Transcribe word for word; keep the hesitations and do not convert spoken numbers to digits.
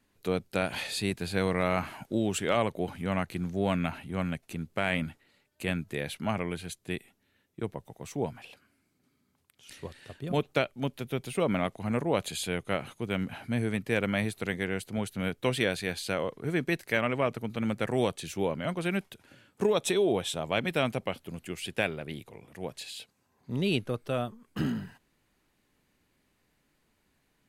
Että siitä seuraa uusi alku jonakin vuonna jonnekin päin, kenties mahdollisesti jopa koko Suomelle. Mutta, mutta tuota, Suomen alkuhan on Ruotsissa, joka, kuten me hyvin tiedämme historiankirjoista muistamme, tosiasiassa hyvin pitkään oli valtakunta nimeltä Ruotsi-Suomi. Onko se nyt Ruotsi-U S A vai mitä on tapahtunut, Jussi, tällä viikolla Ruotsissa? Niin, tota...